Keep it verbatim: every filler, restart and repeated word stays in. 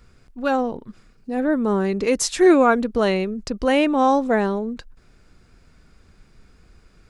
Well, never mind. It's true I'm to blame, to blame all round.